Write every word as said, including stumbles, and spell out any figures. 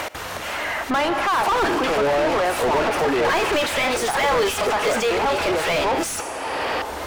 My cat Nice makes friends as well as his David Hawkins friends.